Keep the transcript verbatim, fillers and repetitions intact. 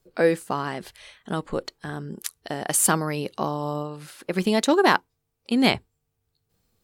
oh five, and I'll put um, a, a summary of everything I talk about in there.